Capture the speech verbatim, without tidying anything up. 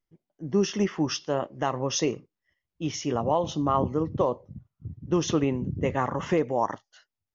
dus-li fusta d'arbocer, i si la vols mal del tot, dus-li'n de garrofer bord.